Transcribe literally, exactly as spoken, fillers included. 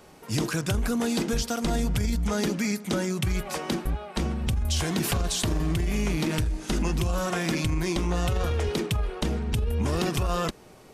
Eu credeam că mă iubești, dar n-ai iubit, n-ai iubit, n-ai iubit. Ce mi faci tu mie? Mă doare inima, mă doare.